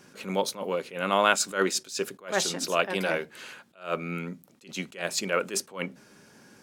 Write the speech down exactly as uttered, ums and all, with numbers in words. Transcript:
and what's not working. And I'll ask very specific questions, questions. like, okay. you know, um, did you guess, you know, at this point,